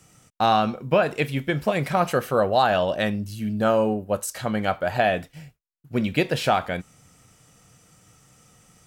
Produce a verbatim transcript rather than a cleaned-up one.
Um, but if you've been playing Contra for a while and you know what's coming up ahead, when you get the shotgun,